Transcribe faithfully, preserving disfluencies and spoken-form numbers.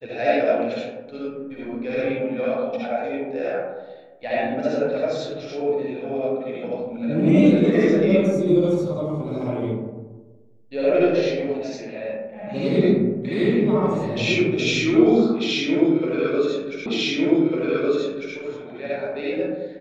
الحقيقه مش طبي وجري ولياقه ومش عارف ايه وبتاع. يعني مثلا خمس ست شهور اللي هو ممكن ياخد من وليه ليه الاجازه ليه دي. بس ليه بس خطر في الحرارة؟ يا راجل الشيوخ نفس الكلام ده يعني. ليه؟ ليه ليه نوع ازاي؟ الشيوخ الشيوخ الشيوخ بيقعدوا يقعدوا ست شهور، الشيوخ بيقعدوا يقعدوا ست شهور في الكليه العاديه،